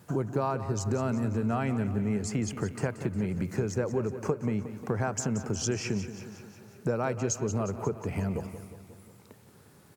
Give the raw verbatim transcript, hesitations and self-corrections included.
What God has done in denying them to me is He's protected me, because that would have put me perhaps in a position that I just was not equipped to handle.